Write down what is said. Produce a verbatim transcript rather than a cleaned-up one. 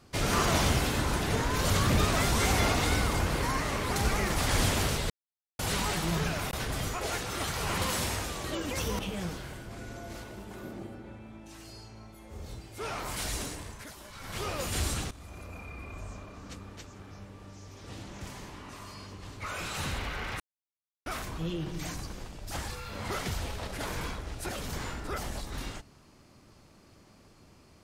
Ace.